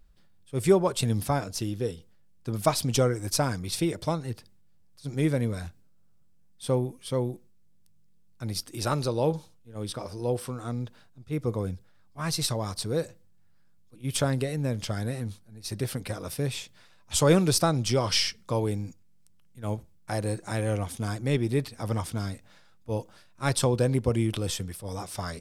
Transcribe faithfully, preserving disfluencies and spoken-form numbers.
So if you're watching him fight on T V, the vast majority of the time, his feet are planted. Doesn't move anywhere. So, so, and his his hands are low. You know, he's got a low front hand, and people are going, why is he so hard to hit? But you try and get in there and try and hit him, and it's a different kettle of fish. So I understand Josh going, you know, I had, a, I had an off night. Maybe he did have an off night. But I told anybody who'd listen before that fight,